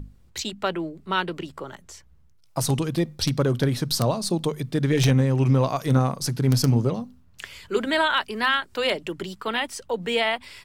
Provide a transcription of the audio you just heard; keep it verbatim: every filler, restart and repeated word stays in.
případů má dobrý konec. A jsou to i ty případy, o kterých jsi psala? Jsou to i ty dvě ženy, Ludmila a Ina, se kterými jsi mluvila? Ludmila a Ina, to je dobrý konec. Obě